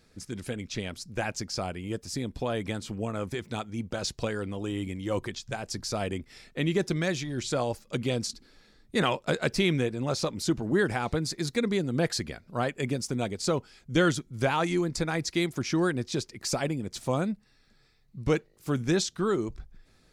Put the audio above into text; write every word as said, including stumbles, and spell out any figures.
It's the defending champs. That's exciting. You get to see him play against one of, if not the best player in the league, and Jokic. That's exciting. And you get to measure yourself against, you know, a, a team that, unless something super weird happens, is going to be in the mix again, right, against the Nuggets. So there's value in tonight's game for sure, and it's just exciting and it's fun. But for this group,